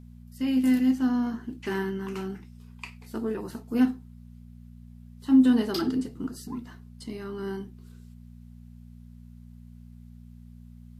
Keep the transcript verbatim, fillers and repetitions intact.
세일을 해서 일단 한번 써보려고 샀고요. 참존에서 만든 제품 같습니다. 제형은